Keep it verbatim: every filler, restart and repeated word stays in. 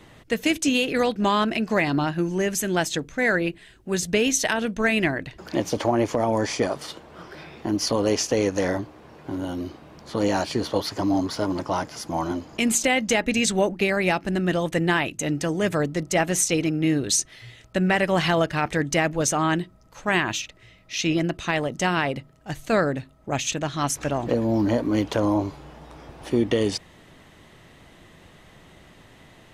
The fifty-eight-year-old mom and grandma who lives in Lester Prairie was based out of Brainerd. It's a twenty-four hour shift, and so they stay there, and then, so yeah, she was supposed to come home seven o'clock this morning. Instead, deputies woke Gary up in the middle of the night and delivered the devastating news. The medical helicopter Deb was on crashed. She and the pilot died. A third rushed to the hospital. It won't hit me till a few days.